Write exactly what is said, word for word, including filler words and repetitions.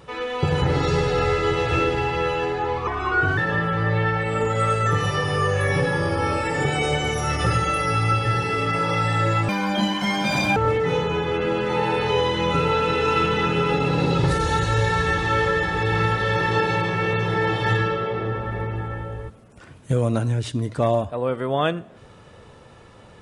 여러분 안녕하십니까? Hello everyone.